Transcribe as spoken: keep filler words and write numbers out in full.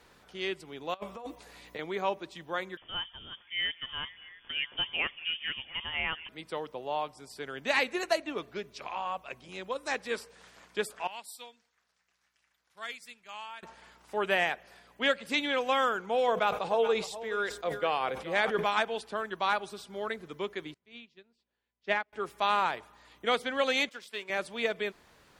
kids, and we love them, and we hope that you bring your meets over at the Logs Center. And hey, didn't they do a good job again? Wasn't that just, just awesome? Praising God for that. We are continuing to learn more about the Holy Spirit of God. If you have your Bibles, turn your Bibles this morning to the book of Ephesians, chapter five. You know, it's been really interesting as we have been